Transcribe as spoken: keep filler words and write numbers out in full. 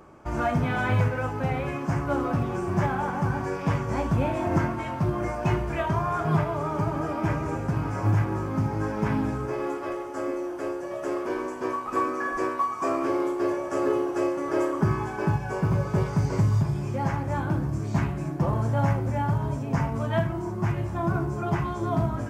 Подарують нам про голоду